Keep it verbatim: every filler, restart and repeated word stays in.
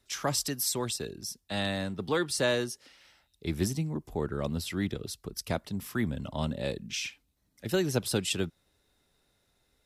trusted sources. And the blurb says, a visiting reporter on the Cerritos puts Captain Freeman on edge. I feel like this episode should have